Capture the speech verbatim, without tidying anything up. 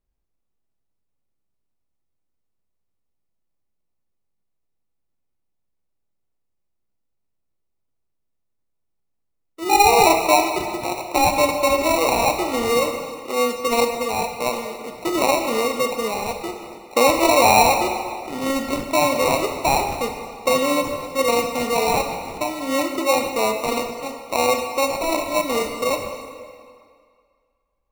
Muito